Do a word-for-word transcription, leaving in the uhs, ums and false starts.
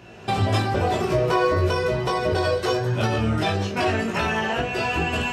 The rich man had